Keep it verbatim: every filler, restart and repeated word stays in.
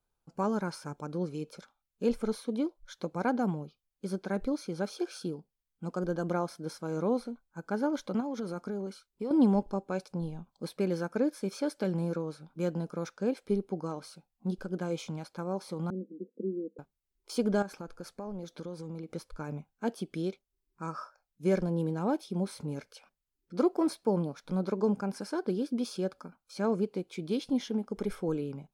Упала роса, подул ветер. Эльф рассудил, что пора домой, и заторопился изо всех сил. Но когда добрался до своей розы, оказалось, что она уже закрылась, и он не мог попасть в нее. Успели закрыться и все остальные розы. Бедный крошка-эльф перепугался. Никогда еще не оставался у нас без приюта. Всегда сладко спал между розовыми лепестками. А теперь... Ах, верно, не миновать ему смерти. Вдруг он вспомнил, что на другом конце сада есть беседка, вся увитая чудеснейшими каприфолиями.